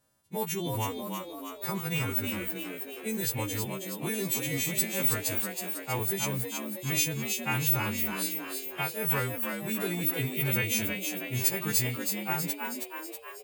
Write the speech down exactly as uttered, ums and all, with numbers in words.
Module one. Company overview. In this module, we'll introduce Routing Evro, our vision, mission, and values. At Evro, we believe in innovation, integrity, and